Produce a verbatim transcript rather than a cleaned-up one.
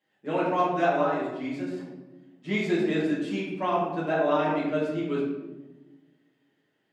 The only problem with that lie is Jesus. Jesus is the chief problem to that lie because he was